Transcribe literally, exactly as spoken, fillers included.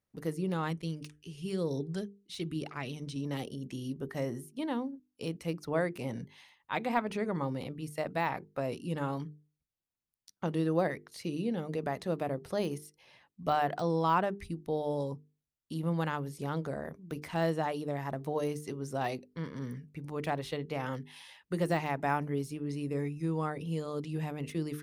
Because, you know, I think healed should be I N G, not E D, because, you know, it takes work and I could have a trigger moment and be set back, but, you know, I'll do the work to, you know, get back to a better place. But a lot of people, even when I was younger, because I either had a voice, it was like, mm-mm, people would try to shut it down. Because I had boundaries, it was either you aren't healed, you haven't truly